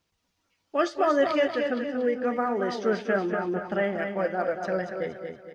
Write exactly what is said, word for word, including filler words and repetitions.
Oes modd i chi edrych yn fwy gofalus drwy'r ffilm am y dref oedd ar y teledu?